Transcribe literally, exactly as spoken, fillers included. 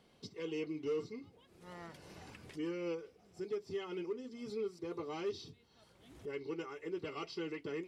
erleben dürfen. Wir sind jetzt hier an den Uniwiesen, das ist der Bereich, ja im Grunde am Ende der Radschnellweg dahin.